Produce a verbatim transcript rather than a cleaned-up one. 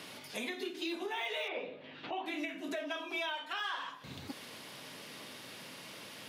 এইটা তুই কি হুনাইলে ফকিরের পুতের নাম মিয়া খা